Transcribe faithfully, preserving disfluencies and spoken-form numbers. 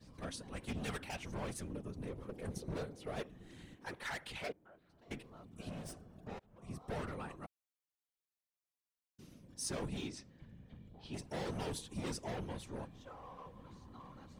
person. Like, you'd never catch Royce in one of those neighborhood gangs and loons, right? And Carcade, he's he's borderline, right? So he's he's almost he is almost Roy.